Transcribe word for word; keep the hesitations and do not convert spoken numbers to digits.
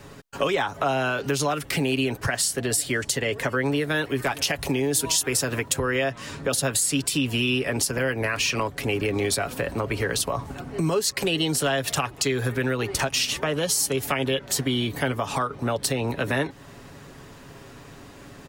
Oh, yeah. Uh, there's a lot of Canadian press that is here today covering the event. We've got Czech News, which is based out of Victoria. We also have C T V, and so they're a national Canadian news outfit, and they'll be here as well. Most Canadians that I've talked to have been really touched by this. They find it to be kind of a heart-melting event.